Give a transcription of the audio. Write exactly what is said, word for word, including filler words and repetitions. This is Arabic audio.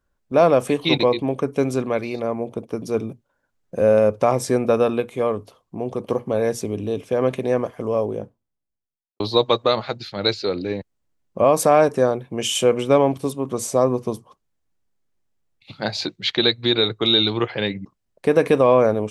لا لا، في احكي لي خروجات كده. ممكن تنزل مارينا، ممكن تنزل آه، بتاع هاسيندا ده الليك يارد، ممكن تروح مراسي بالليل، في أماكن ياما حلوة أوي يعني. وتظبط بقى محد في مراسي ولا ايه؟ اه ساعات يعني، مش مش دايما بتظبط، بس ساعات بتظبط. مشكله كبيره لكل اللي بيروح هناك دي. كده كده اه يعني.